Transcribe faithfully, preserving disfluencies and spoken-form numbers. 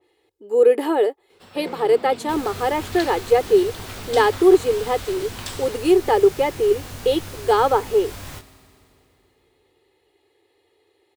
गुरढळ हे भारताच्या महाराष्ट्र राज्यातील लातूर जिल्ह्यातील उदगीर तालुक्यातील एक गाव आहे.